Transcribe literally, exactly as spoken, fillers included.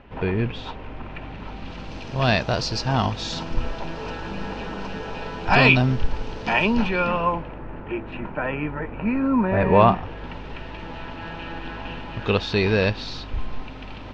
Boobs. Wait, that's his house. Hey, on, Angel, it's your favourite human. Wait, what? I've got to see this.